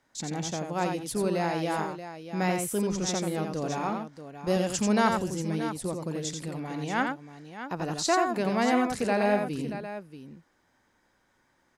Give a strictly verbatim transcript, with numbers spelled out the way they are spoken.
שנה שעברה הייצוא אליה היה מאה עשרים ושלושה מיליארד דולר, בערך שמונה אחוז מהייצוא הכולל של גרמניה, אבל עכשיו גרמניה מתחילה להבין